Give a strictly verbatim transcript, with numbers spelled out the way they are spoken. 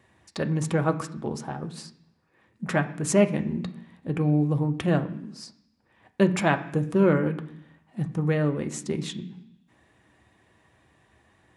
at Mister Huxtable's house, trapped the second at all the hotels, trapped the third at the railway station.